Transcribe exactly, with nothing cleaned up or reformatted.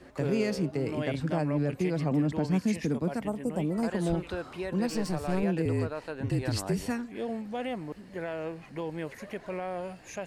te ríes y te, y te resultan divertidos algunos pasajes, pero por otra parte también hay como una sensación de, de tristeza.